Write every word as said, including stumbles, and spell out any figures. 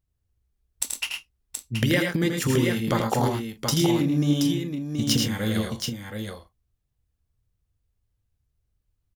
Biyak me cwel pa kot tye ni i ceng aryo.